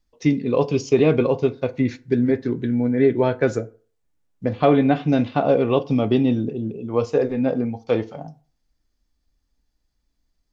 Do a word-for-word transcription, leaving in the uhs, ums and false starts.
القطر السريع بالقطر الخفيف، بالمترو، بالمونوريل، وهكذا. بنحاول ان احنا نحقق الربط ما بين ال... ال... الوسائل النقل المختلفة يعني.